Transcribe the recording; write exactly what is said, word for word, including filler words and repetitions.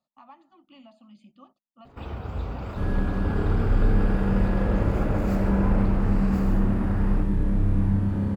Abans d'omplir la sol·licitud, les